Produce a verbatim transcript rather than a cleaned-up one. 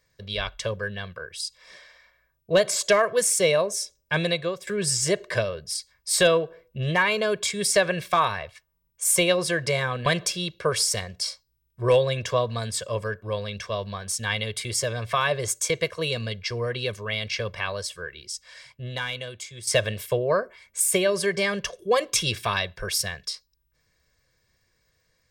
the October numbers. Let's start with sales. I'm going to go through zip codes. So nine oh two seven five, sales are down twenty percent. Rolling twelve months over rolling twelve months. nine oh two seven five is typically a majority of Rancho Palos Verdes. nine oh two seven four, sales are down twenty-five percent.